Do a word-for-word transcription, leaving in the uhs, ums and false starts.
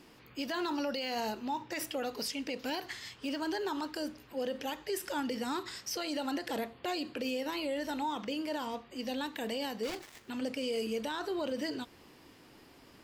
இதான் நம்மளுடைய Mach டெஸ்ட்டோட question paper. இது வந்து நமக்கு ஒரு ப்ராக்டிஸ்க்காண்டி தான். ஸோ இதை வந்து கரெக்டாக இப்படியே தான் எழுதணும் அப்படிங்கிற இதெல்லாம் கிடையாது. நம்மளுக்கு ஏதாவது ஒரு இது